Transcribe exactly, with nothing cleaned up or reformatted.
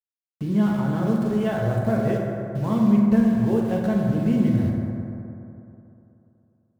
ᱤᱧᱟᱹᱜ ᱟᱱᱟᱨᱚᱛ ᱨᱮᱭᱟᱜ ᱨᱟᱛᱟ ᱨᱮ ᱢᱟ ᱢᱤᱫᱴᱟᱝ ᱜᱚᱡ ᱟᱠᱟᱱ ᱵᱤᱞᱤ ᱢᱮᱱᱟᱜᱼᱟ᱾